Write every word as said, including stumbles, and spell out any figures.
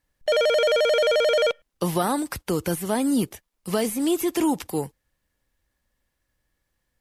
Вам кто-то звонит. Возьмите трубку.